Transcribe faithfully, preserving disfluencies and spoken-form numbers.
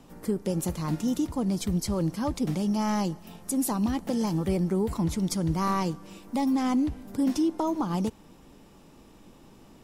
คือเป็นสถานที่ที่คนในชุมชนเข้าถึงได้ง่ายจึงสามารถเป็นแหล่งเรียนรู้ของชุมชนได้ดังนั้นพื้นที่เป้าหมายใน